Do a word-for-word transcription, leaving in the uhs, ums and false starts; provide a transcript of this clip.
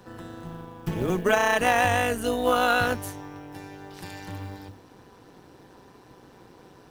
You're bright as the what?